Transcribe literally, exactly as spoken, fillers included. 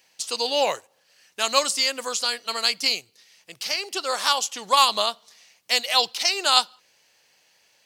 to the Lord. Now notice the end of verse nine, number nineteen. And came to their house to Ramah, and Elkanah